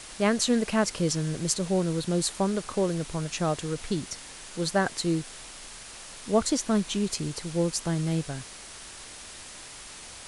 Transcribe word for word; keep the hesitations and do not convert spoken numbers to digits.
The answer in the catechism that Mister Horner was most fond of calling upon a child to repeat was that to, "What is thy duty towards thy neighbour?"